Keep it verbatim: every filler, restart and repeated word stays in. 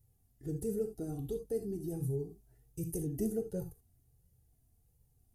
Le développeur d'Open Media Vault était le développeur